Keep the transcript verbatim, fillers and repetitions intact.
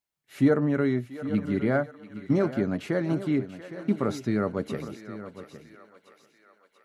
Фермеры, егеря, мелкие начальники и простые работяги.